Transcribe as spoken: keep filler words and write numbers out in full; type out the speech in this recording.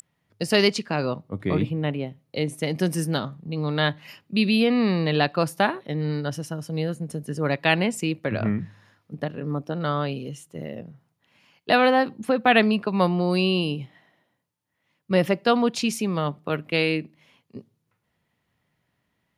Soy de Chicago, okay. originaria. Este, entonces, no, ninguna. Viví en, en la costa, en los Estados Unidos, entonces huracanes, sí, pero uh-huh. un terremoto no. Y este, la verdad fue para mí como muy... Me afectó muchísimo porque